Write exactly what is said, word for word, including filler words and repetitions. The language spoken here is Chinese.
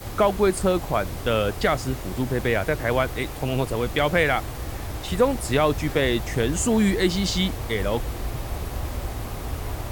高规车款的驾驶辅助配备啊，在台湾哎，通通都成为标配啦。其中只要具备全速域 A C C L